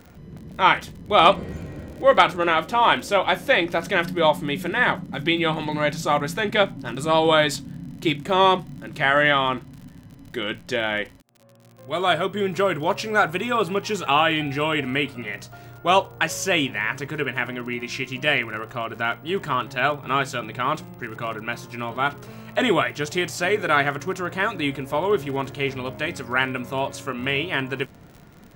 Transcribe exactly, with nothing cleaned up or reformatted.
Alright, well, we're about to run out of time, so I think that's going to have to be all for me for now. I've been your humble narrator, Sideways Thinker, and as always, keep calm and carry on. Good day. Well, I hope you enjoyed watching that video as much as I enjoyed making it. Well, I say that, I could have been having a really shitty day when I recorded that. You can't tell, and I certainly can't. Pre-recorded message and all that. Anyway, just here to say that I have a Twitter account that you can follow if you want occasional updates of random thoughts from me, and that if